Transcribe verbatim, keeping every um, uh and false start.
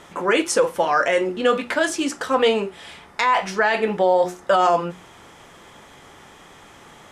great so far. And, you know, because he's coming at Dragon Ball, um,